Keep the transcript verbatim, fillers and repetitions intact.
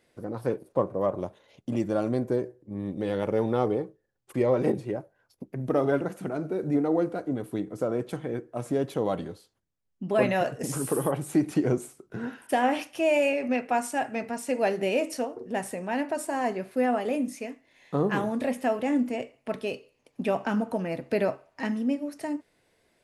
ganas de- por probarla. Y literalmente mm, me agarré un ave, fui a Valencia, probé el restaurante, di una vuelta y me fui. O sea, de hecho, he- así he hecho varios, por, Bueno, por probar sitios. sabes que me pasa, me pasa igual. De hecho, la semana pasada yo fui a Valencia a Ah, un restaurante porque yo amo comer, pero a mí me gustan